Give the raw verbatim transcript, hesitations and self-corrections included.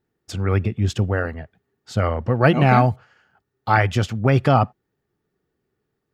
and really get used to wearing it. So, but right okay. now I just wake up